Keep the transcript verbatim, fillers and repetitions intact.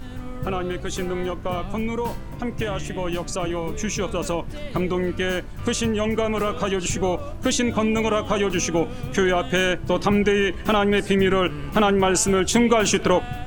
하나님의 크신 능력과 권능으로 함께 하시고 역사하여 주시옵소서. 감독님께 크신 영감을 허락하여 주시고 크신 권능을 허락하여 주시고 교회 앞에 또 담대히 하나님의 비밀을 하나님 말씀을 증거할 수 있도록